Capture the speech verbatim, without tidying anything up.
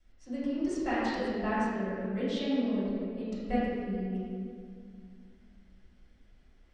So the king dispatched his ambassador, a rich young lord named Becafigue.